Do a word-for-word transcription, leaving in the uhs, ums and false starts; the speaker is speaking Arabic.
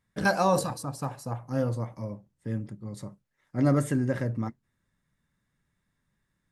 خ- اه صح صح صح صح، ايوه صح، اه فهمتك، اه صح. انا بس اللي دخلت معاك.